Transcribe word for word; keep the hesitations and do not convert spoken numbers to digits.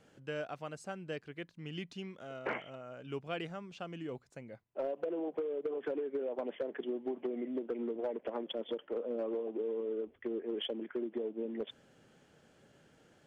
د افغانستان د کرکټ ملي ټیم لوبغاړي هم شامل یو څنګه بل په د مشالې د افغانستان کرکټ بورډ د ملي لوبغاړي ته هم چانس ورکړ شامل کړي دي او